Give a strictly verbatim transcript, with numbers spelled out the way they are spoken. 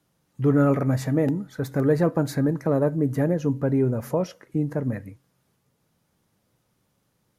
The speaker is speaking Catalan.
Durant el Renaixement, s'estableix el pensament que l'Edat Mitjana és un període fosc i intermedi.